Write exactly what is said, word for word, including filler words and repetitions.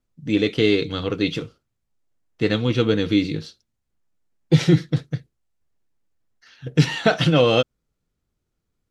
Dile que, mejor dicho, tiene muchos beneficios. No,